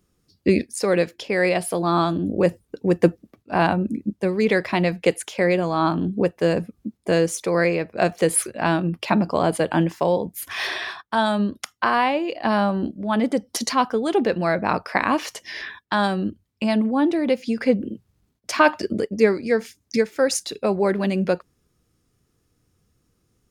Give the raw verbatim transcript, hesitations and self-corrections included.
sort of carry us along with with the um, the reader kind of gets carried along with the the story of, of this um, chemical as it unfolds. Um, I um, wanted to, to talk a little bit more about craft, um, and wondered if you could talk to your your your first award-winning book,